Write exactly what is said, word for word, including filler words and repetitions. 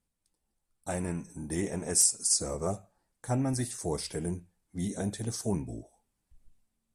Einen D N S-Server kann man sich vorstellen wie ein Telefonbuch.